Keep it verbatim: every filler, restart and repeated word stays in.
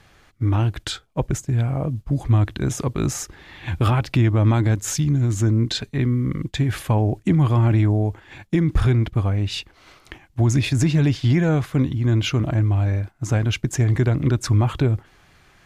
Markt, ob es der Buchmarkt ist, ob es Ratgeber, Magazine sind, im T V, im Radio, im Printbereich, wo sich sicherlich jeder von Ihnen schon einmal seine speziellen Gedanken dazu machte.